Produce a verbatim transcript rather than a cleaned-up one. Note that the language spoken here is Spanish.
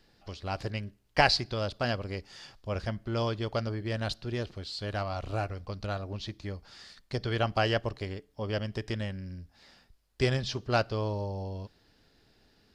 pues la hacen en casi toda España, porque, por ejemplo, yo cuando vivía en Asturias, pues era raro encontrar algún sitio que tuvieran paella, porque obviamente tienen, tienen su plato